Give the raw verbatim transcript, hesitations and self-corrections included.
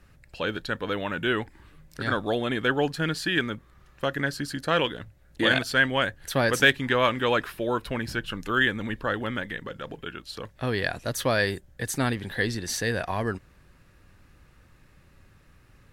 play the tempo they want to do. They're yeah. going to roll any. They rolled Tennessee in the fucking S E C title game. Playing yeah. the same way. That's why but they can go out and go like four of twenty-six from three, and then we probably win that game by double digits. So. Oh, yeah. That's why it's not even crazy to say that Auburn